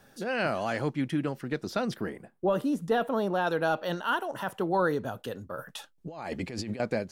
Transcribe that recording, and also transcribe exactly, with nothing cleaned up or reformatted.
No, I hope you two don't forget the sunscreen. Well, he's definitely lathered up, and I don't have to worry about getting burnt. Why? Because you've got that